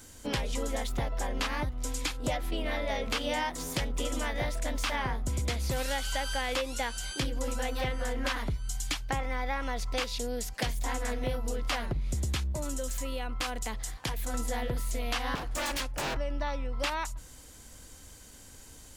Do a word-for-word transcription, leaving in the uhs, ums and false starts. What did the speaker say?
M'ajudes, t'ha calmat i al final del dia sentir-me descansar. La sorra està calenta i vull banyar-me al mar per nedar amb els peixos que estan al meu voltant. Un dofí em porta al fons de l'oceà. Quan acabem de llogar